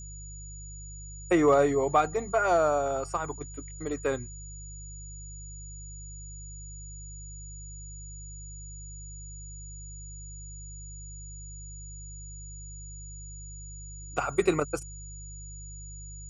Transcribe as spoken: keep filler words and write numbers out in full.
ايوه ايوه، وبعدين بقى صاحبي كنت بتعمل ايه تاني؟ انت حبيت المدرسه؟